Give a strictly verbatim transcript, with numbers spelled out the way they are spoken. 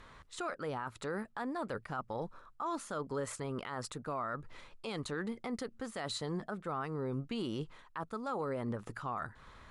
Shortly after, another couple, also glistening as to garb, entered and took possession of drawing room B at the lower end of the car.